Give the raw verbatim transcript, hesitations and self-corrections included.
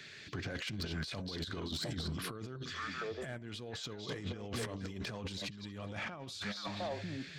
protections, and in some ways goes even further. And there's also a bill from the intelligence committee on the House